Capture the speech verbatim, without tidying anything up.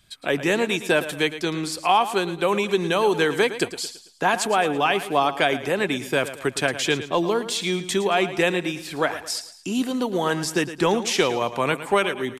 Identity theft victims often don't even know they're victims. That's why LifeLock Identity Theft Protection alerts you to identity threats, even the ones that don't show up on a credit report.